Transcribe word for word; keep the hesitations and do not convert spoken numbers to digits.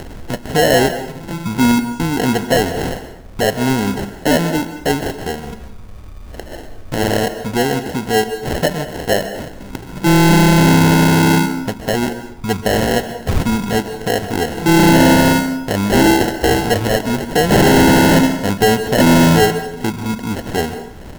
Okay, the E in the base, that means sending a string. Uh, going to the second step. Okay, the base to make step here. Uh, and then the head E string, and then set this to the E string.